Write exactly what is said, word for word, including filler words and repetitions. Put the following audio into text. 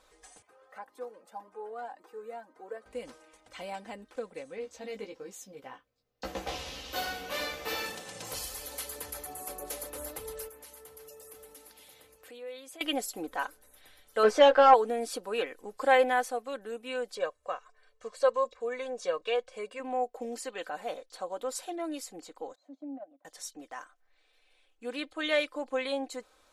각종 정보와 교양, 오락 등 다양한 프로그램을 전해드리고 있습니다. 브이오에이 세계뉴스입니다. 러시아가 오는 십오일 우크라이나 서부 르비우 지역과 북서부 볼린 지역에 대규모 공습을 가해 적어도 세 명이 숨지고 수십 명이 다쳤습니다. 유리 폴리아이코 볼린 주